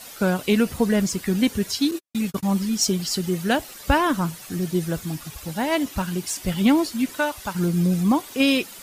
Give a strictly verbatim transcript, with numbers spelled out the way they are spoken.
Et le problème, c'est que les petits, ils grandissent et ils se développent par le développement corporel, par l'expérience du corps, par le mouvement. Et